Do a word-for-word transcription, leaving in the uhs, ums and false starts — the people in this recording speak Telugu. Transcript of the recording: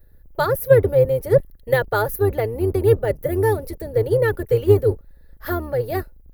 పాస్వర్డ్ మేనేజర్ నా పాస్వర్డ్లన్నింటినీ భద్రంగా ఉంచుతుందని నాకు తెలియదు. హమ్మయ్య!